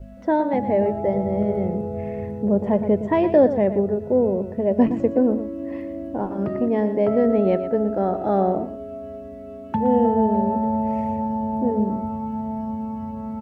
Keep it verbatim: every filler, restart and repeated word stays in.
처음에 배울 때는 뭐 잘 그 차이도 잘 모르고 그래가지고 어 그냥 내 눈에 예쁜 거 어 음, 음.